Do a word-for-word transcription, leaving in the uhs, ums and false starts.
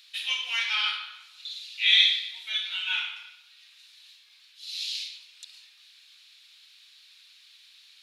Jusqu'au point A et vous faites un arc.